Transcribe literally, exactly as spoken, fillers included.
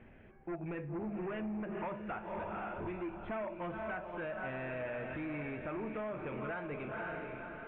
Ossas, quindi ciao Ossas, eh, ti saluto, sei un grande che